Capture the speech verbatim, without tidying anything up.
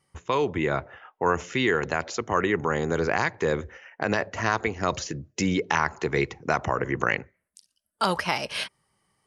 phobia or a fear, that's the part of your brain that is active, and that tapping helps to deactivate that part of your brain. Okay.